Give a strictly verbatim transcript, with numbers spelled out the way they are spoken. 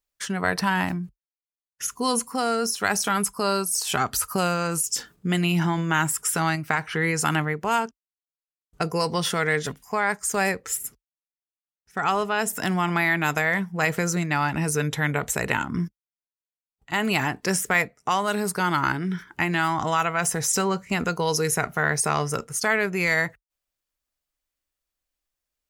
of our time. Schools closed, restaurants closed, shops closed, mini home mask sewing factories on every block, a global shortage of Clorox wipes. For all of us, in one way or another, life as we know it has been turned upside down. And yet, despite all that has gone on, I know a lot of us are still looking at the goals we set for ourselves at the start of the year